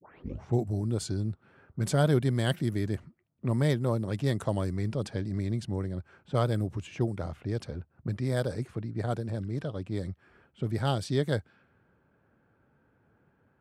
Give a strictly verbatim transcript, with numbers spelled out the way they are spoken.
få måneder siden. Men så er det jo det mærkelige ved det. Normalt, når en regering kommer i mindretal i meningsmålingerne, så er der en opposition, der har flertal. Men det er der ikke, fordi vi har den her midterregering. Så vi har cirka